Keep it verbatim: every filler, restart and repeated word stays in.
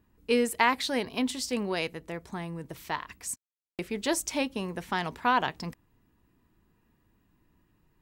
is actually an interesting way that they're playing with the facts. If you're just taking the final product and